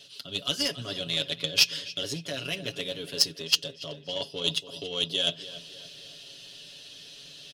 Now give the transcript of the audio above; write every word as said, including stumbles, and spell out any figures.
ami azért nagyon érdekes, mert az Intel rengeteg erőfeszítést tett abba, hogy, hogy